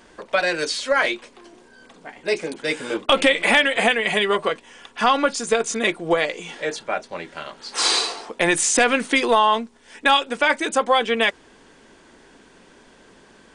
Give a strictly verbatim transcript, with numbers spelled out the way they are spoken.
But at a strike, right. they can they can move. Okay, Henry, Henry, Henry, real quick. How much does that snake weigh? It's about twenty pounds. And it's seven feet long. Now, the fact that it's up around your neck.